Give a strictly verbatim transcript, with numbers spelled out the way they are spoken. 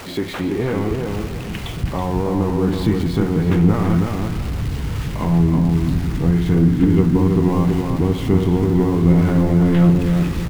sixty M, uh, roll number sixty-seven eighty-nine. Um, like I said, these are both of my most expensive locomotives I had on the way out.